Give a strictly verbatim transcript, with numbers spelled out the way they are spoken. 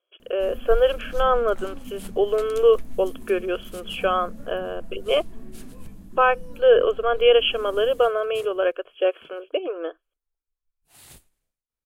Ee, sanırım şunu anladım, siz olumlu olup görüyorsunuz şu an e, beni. Farklı, o zaman diğer aşamaları bana mail olarak atacaksınız değil mi?